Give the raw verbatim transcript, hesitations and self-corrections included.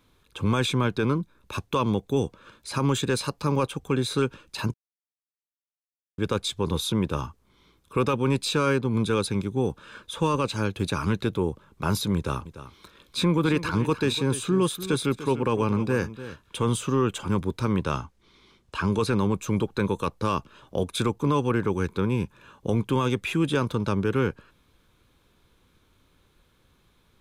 정말 심할 때는 밥도 안 먹고 사무실에 사탕과 초콜릿을 잔뜩에다 집어넣습니다. 그러다 보니 치아에도 문제가 생기고 소화가 잘 되지 않을 때도 많습니다. 친구들이 단 것 대신 술로 스트레스를 풀어보라고 하는데 전 술을 전혀 못합니다. 단 것에 너무 중독된 것 같아 억지로 끊어버리려고 했더니 엉뚱하게 피우지 않던 담배를